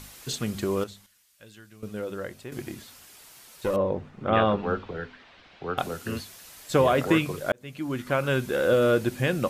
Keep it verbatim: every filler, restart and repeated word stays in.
listening to us as they're doing their other activities. So yeah, um, work clerk, work clerkers. So yeah, I think I think it would kind of uh, depend